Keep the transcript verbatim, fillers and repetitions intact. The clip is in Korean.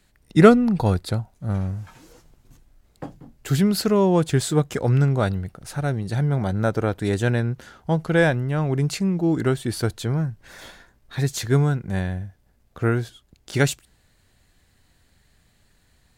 이런 거죠. 어. 조심스러워질 수밖에 없는 거 아닙니까? 사람이 이제 한 명 만나더라도 예전에는 어 그래 안녕 우린 친구 이럴 수 있었지만 사실 지금은 네 그럴 기가 쉽